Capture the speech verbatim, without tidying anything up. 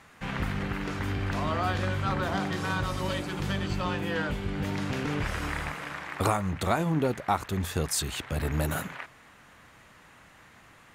All right, another happy man on the way to the finish line here. Rang dreihundertachtundvierzig bei den Männern.